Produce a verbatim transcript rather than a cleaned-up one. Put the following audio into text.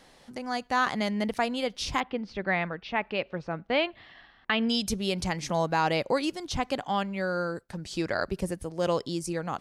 something like that. And then, then if I need to check Instagram or check it for something, I need to be intentional about it, or even check it on your computer because it's a little easier not